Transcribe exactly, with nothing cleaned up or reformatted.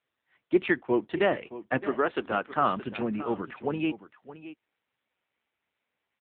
Get your quote today at Progressive dot com to join the over twenty-eight